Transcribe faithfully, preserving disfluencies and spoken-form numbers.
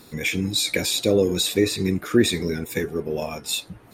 missions, Gastello was facing increasingly unfavorable odds.